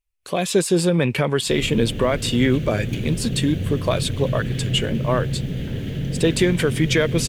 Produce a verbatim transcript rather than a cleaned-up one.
Classicism in Conversation is brought to you by the Institute for Classical Architecture and Art. Stay tuned for future episodes.